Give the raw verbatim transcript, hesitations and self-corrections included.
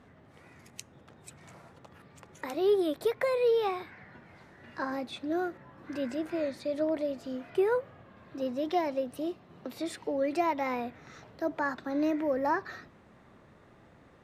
अरे ये क्या कर रही है? आज ना दीदी फिर से रो रही थी। क्यों? दीदी कह रही थी उसे स्कूल जाना है, तो पापा ने बोला